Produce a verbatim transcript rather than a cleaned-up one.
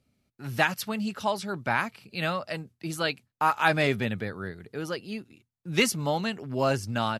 that's when he calls her back, you know, and he's like, I, I may have been a bit rude. It was like, you. This moment was not